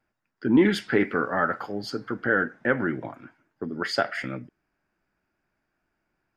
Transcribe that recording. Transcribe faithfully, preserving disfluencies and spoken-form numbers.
The newspaper articles had prepared everyone for the reception of